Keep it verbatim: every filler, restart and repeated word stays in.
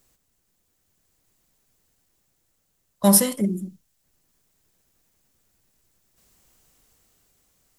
Com certeza.